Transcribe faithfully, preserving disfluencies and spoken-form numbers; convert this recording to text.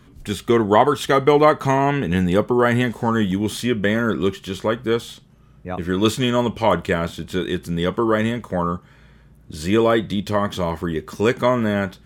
just go to robert scott bell dot com, and in the upper right-hand corner, you will see a banner. It looks just like this. Yep. If you're listening on the podcast, it's a, it's in the upper right-hand corner. Zeolite Detox Offer. You click on that.